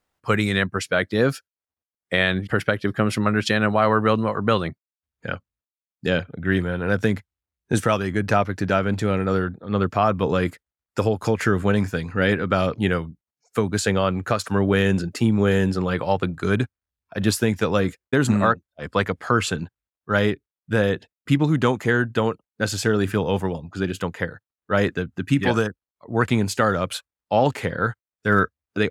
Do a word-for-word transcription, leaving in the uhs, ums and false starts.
putting it in perspective. And perspective comes from understanding why we're building what we're building. Yeah. Yeah. Agree, man. And I think this is probably a good topic to dive into on another, another pod, but like the whole culture of winning thing, right? About, you know, focusing on customer wins and team wins and like all the good. I just think that like there's an mm. archetype, like a person, right? That people who don't care don't necessarily feel overwhelmed because they just don't care, right? The the people yeah. that are working in startups all care. They're, they